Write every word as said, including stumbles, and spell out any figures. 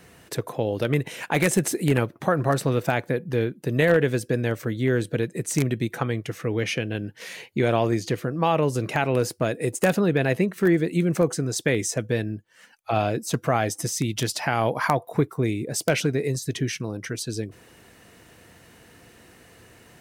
to cold. I mean, I guess it's, you know, part and parcel of the fact that the the narrative has been there for years, but it, it seemed to be coming to fruition, and you had all these different models and catalysts, but it's definitely been, I think for even even folks in the space have been uh, surprised to see just how how quickly, especially the institutional interest is in.